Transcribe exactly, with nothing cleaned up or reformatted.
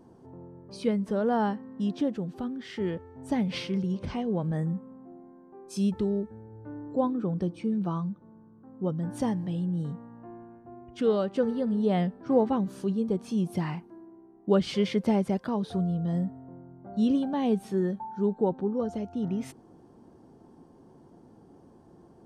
选择了以这种方式暂时离开我们。基督，光荣的君王，我们赞美你。这正应验若望福音的记载。我实实在在告诉你们，一粒麦子如果不落在地里死